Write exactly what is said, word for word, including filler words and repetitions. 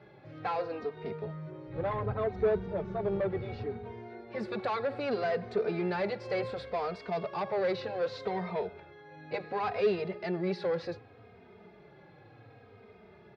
thousands of people. We're now on the outskirts of southern Mogadishu. His photography led to a United States response called Operation Restore Hope. It brought aid and resources